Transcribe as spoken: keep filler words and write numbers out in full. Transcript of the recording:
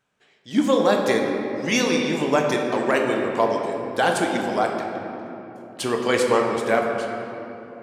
You've elected, really, you've elected a right-wing Republican. That's what you've elected to replace Marcos Devers.